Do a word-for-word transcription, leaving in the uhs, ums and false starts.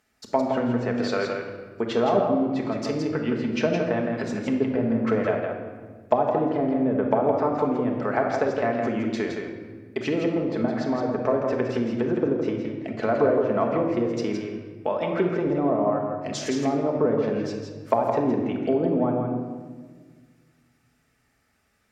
sponsoring this episode, which allowed me to continue producing Churn F M as an independent creator. Vitally came in at a vital time for me, and perhaps they can for you too. If you're looking to maximize the productivity, visibility, and collaboration of your T F team while increasing N R R and streamlining operations, Vitally is the all-in-one